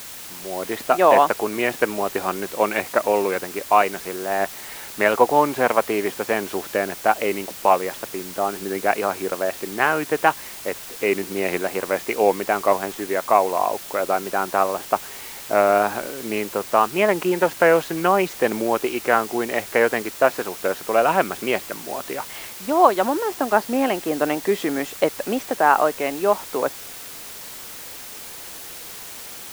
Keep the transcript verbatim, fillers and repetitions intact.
muodista, Joo. että kun miesten muotihan nyt on ehkä ollut jotenkin aina silleen melko konservatiivista sen suhteen, että ei niinku paljasta pintaa nyt mitenkään ihan hirveästi näytetä, että ei nyt miehillä hirveästi ole mitään kauhean syviä kaula-aukkoja tai mitään tällaista. Öö, niin tota, mielenkiintoista, jos naisten muoti ikään kuin ehkä jotenkin tässä suhteessa tulee lähemmäs miesten muotia. Joo, ja mun mielestä on myös mielenkiintoinen kysymys, että mistä tämä oikein johtuu.